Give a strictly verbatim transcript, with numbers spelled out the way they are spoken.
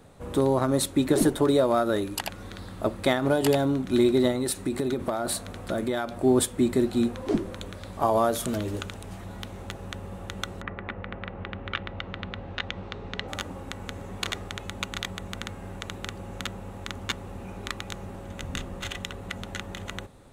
तो हमें स्पीकर से थोड़ी आवाज़ आएगी। अब कैमरा जो है हम लेके जाएंगे स्पीकर के पास ताकि आपको स्पीकर की आवाज़ सुनाई दे।